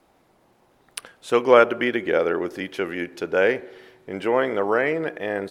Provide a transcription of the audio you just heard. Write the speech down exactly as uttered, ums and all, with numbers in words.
So glad to be together with each of you today, enjoying the rain and